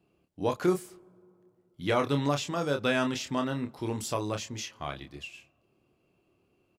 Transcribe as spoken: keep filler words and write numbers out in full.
Vakıf, yardımlaşma ve dayanışmanın kurumsallaşmış halidir.